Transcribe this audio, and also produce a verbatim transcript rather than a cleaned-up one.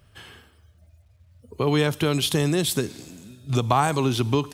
Well, we have to understand this, that the Bible is a book